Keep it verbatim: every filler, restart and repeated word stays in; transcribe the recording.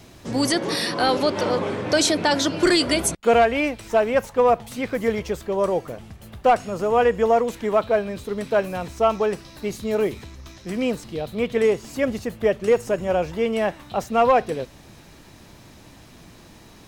Будет э, вот э, точно так же прыгать. Короли советского психоделического рока. Так называли белорусский вокально-инструментальный ансамбль «Песняры». В Минске отметили семьдесят пять лет со дня рождения основателя.